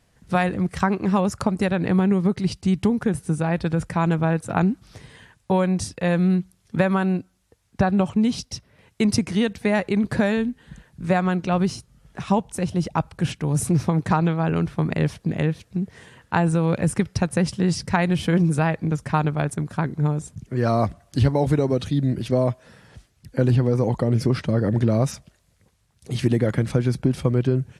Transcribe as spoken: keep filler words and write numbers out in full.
weil im Krankenhaus kommt ja dann immer nur wirklich die dunkelste Seite des Karnevals an. Und ähm, wenn man dann noch nicht integriert wäre in Köln, wäre man, glaube ich, hauptsächlich abgestoßen vom Karneval und vom elften elften Also es gibt tatsächlich keine schönen Seiten des Karnevals im Krankenhaus. Ja, ich habe auch wieder übertrieben. Ich war ehrlicherweise auch gar nicht so stark am Glas. Ich will dir gar kein falsches Bild vermitteln.